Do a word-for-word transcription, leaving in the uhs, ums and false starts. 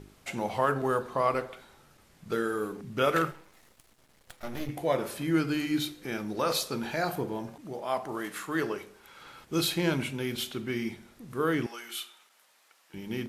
hardware product. They're better. I need quite a few of these, and less than half of them will operate freely. This hinge needs to be very loose. You need